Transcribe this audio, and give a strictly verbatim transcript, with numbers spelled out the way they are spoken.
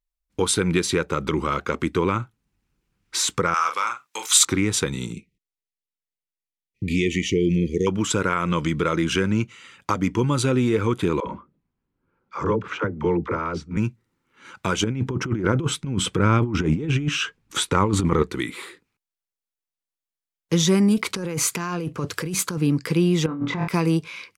osemdesiata druhá kapitola Správa o vzkriesení. K Ježišovmu hrobu sa ráno vybrali ženy, aby pomazali jeho telo. Hrob však bol prázdny a ženy počuli radostnú správu, že Ježiš vstal z mŕtvych. Ženy, ktoré stáli pod Kristovým krížom, čakali,